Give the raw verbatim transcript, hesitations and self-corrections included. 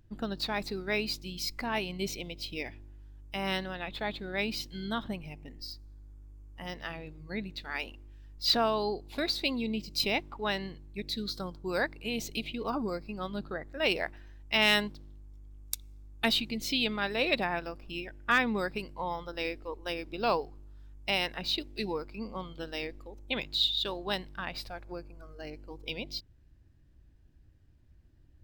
I'm gonna try to erase the sky in this image here, and when I try to erase, nothing happens, and I'm really trying. So first thing you need to check when your tools don't work is if you are working on the correct layer. And as you can see in my layer dialog here, I'm working on the layer called layer below, and I should be working on the layer called image. So when I start working on the layer called image,